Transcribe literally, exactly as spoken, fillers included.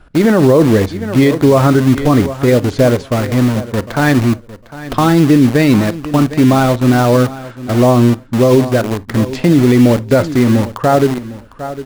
Even a road race, geared to one hundred twenty, failed to satisfy him, and for a time he pined in vain at twenty miles an hour along roads that were continually more dusty and more crowded.